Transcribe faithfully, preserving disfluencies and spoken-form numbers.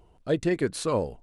I take it so.